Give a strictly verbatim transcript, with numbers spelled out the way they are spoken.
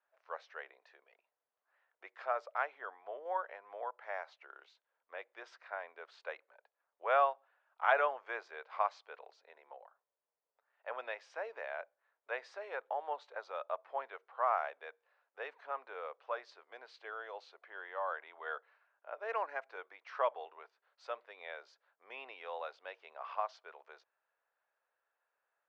frustrating to me, because I hear more and more pastors make this kind of statement. Well, I don't visit hospitals anymore. And when they say that, they say it almost as a, a point of pride that they've come to a place of ministerial superiority where uh, they don't have to be troubled with something as menial as making a hospital visit.